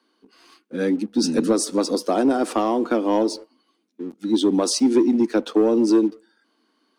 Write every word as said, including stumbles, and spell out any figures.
Äh, gibt es mhm. etwas, was aus deiner Erfahrung heraus wirklich so massive Indikatoren sind,